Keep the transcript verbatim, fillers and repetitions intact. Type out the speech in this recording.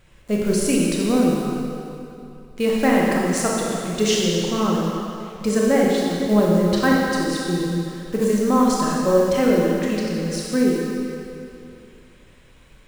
They proceed to Rome. The affair becomes the subject of judicial inquiry. It is alleged that the boy was entitled to his freedom because his master had voluntarily treated him as free.